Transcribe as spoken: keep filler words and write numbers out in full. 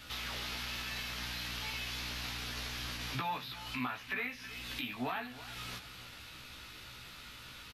dos más tres igual